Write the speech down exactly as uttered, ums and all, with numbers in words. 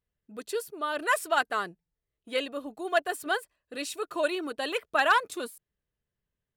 بہٕ چھس مارنس واتان ییٚلہ بہٕ حکومتس منٛز رشوٕ خوری متعلق پران چھس۔